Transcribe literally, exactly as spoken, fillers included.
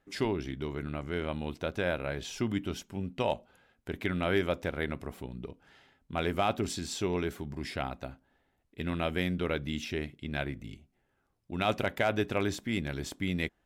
rocciosi dove non aveva molta terra e subito spuntò perché non aveva terreno profondo, ma levatosi il sole fu bruciata e non avendo radice inaridì. Un'altra cadde tra le spine, le spine